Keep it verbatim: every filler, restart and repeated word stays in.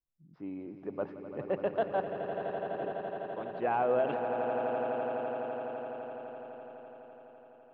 Sí, te parece. Con Jaguar.